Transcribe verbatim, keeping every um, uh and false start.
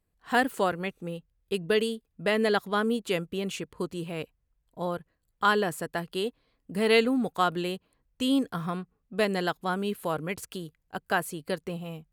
ہر format میں ایک بڑی بین الاقوامی چیمپئن شپ ہوتی ہے اور اعلیٰ سطح کے گھریلو مقابلے تین اہم بین الاقوامی فارمیٹس کی عکاسی کرتے ہیں۔